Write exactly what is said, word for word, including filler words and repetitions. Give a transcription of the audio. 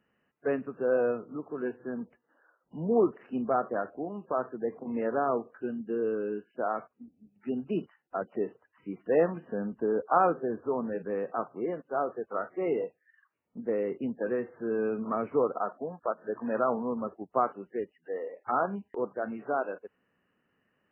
pentru că lucrurile sunt mult schimbate acum față de cum erau când s-a gândit acest sistem. Sunt alte zone de afluență, alte trasee de interes major acum față de cum erau în urmă cu patruzeci de ani. Organizarea